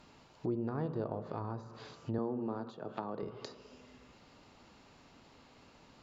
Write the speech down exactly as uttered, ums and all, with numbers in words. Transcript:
We neither of us know much about it.